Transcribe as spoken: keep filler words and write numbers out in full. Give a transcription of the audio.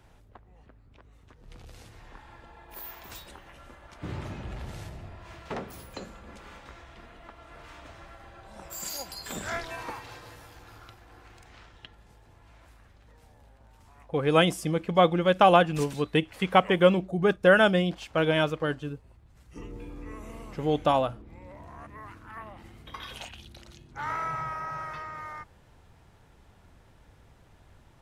Correr lá em cima que o bagulho vai estar lá de novo. Vou ter que ficar pegando o cubo eternamente pra ganhar essa partida. Deixa eu voltar lá.